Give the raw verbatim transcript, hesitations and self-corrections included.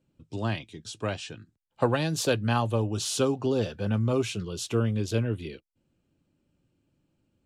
blank expression. Horan said Malvo was so glib and emotionless during his interview.